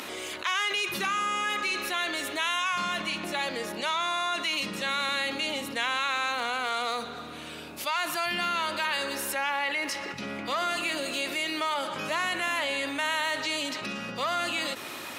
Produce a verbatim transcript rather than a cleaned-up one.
Anytime, the time is now, the time is now, the time is now. For so long I was silent. Oh, you giving more than I imagined. Oh, you.